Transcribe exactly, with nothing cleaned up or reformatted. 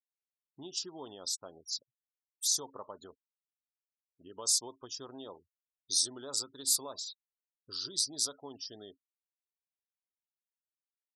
Ничего не останется, все пропадет. Небосвод почернел, земля затряслась, жизни закончены.